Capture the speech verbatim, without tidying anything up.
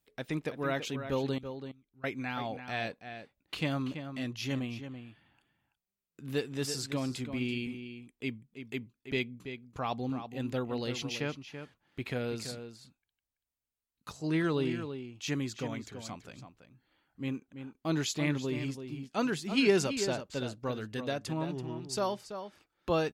I think that I we're think actually that we're building, actually building right now, right now at, at Kim, Kim and Jimmy. And Jimmy. Th- this, this is going, this to, is going be to be a, a, a big, big problem, problem in their relationship, in their relationship because, because clearly, clearly Jimmy's, Jimmy's going, through, going something. through something. I mean, I mean, understandably, understandably he's, he's, under, he, is he is upset that his brother, did, that brother did that to him, himself, himself, but